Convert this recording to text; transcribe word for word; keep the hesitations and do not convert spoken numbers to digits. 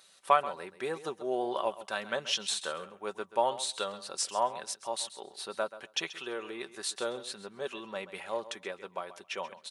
Finally, build the wall of dimension stone with the bond stones as long as possible, so that particularly the stones in the middle may be held together by the joints.